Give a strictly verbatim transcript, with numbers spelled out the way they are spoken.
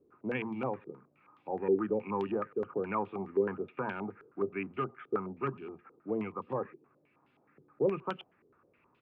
named Nelson, although we don't know yet just where Nelson's going to stand with the Dirksen Bridges wing of the party. Well, it's such